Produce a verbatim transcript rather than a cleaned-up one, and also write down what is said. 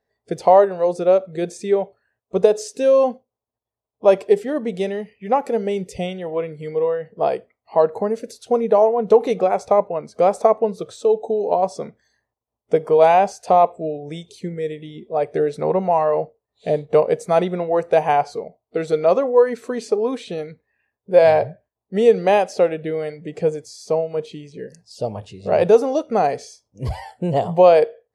If it's hard and rolls it up, good steel. But that's still, like, if you're a beginner, you're not going to maintain your wooden humidor, like, hardcore. And if it's a twenty dollars one, don't get glass top ones. Glass top ones look so cool, awesome. The glass top will leak humidity like there is no tomorrow. And don't. It's not even worth the hassle. There's another worry-free solution that mm-hmm. me and Matt started doing because it's so much easier. So much easier. Right? It doesn't look nice. No. But